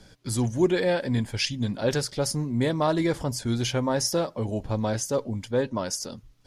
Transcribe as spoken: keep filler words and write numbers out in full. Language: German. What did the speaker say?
So wurde er in den verschiedenen Altersklassen mehrmaliger französischer Meister, Europameister und Weltmeister.